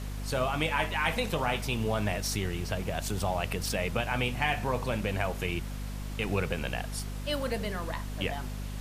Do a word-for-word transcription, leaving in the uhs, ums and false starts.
So, I mean, I, I think the right team won that series, I guess, is all I could say. But, I mean, had Brooklyn been healthy, it would have been the Nets. It would have been a wrap for yeah. them.